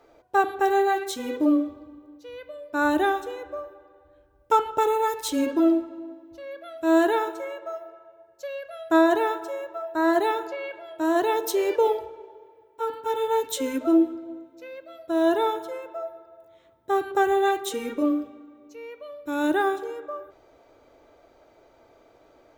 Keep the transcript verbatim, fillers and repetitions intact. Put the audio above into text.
Papararachibum, para, papararachibum, para, para, para, parachibum, papararachibum, para, papararachibum, para.